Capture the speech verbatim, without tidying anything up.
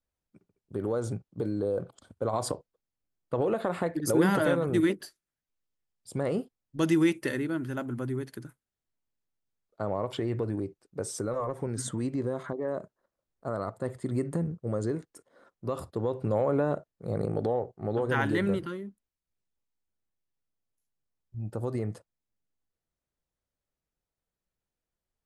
بالوزن بال... بالعصب. طب اقول لك على حاجه، لو انت اسمها بادي فعلا. ويت. اسمها ايه؟ بادي ويت تقريبا، بتلعب بالبادي ويت كده. انا ما اعرفش ايه بادي ويت، بس اللي انا اعرفه ان السويدي ده حاجه انا لعبتها كتير جدا وما زلت. ضغط بطن عقله، يعني موضوع موضوع طب جامد تعلمني جدا. طيب. انت فاضي امتى؟